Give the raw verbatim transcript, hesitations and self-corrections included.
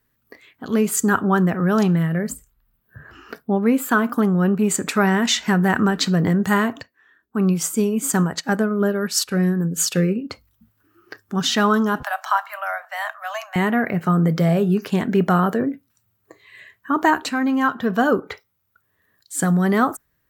At least not one that really matters. Will recycling one piece of trash have that much of an impact when you see so much other litter strewn in the street? Will showing up at a popular event really matter if on the day you can't be bothered? How about turning out to vote? Someone else